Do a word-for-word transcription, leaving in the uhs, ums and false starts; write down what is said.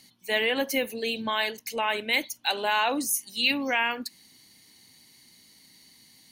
The relatively mild climate allows year-round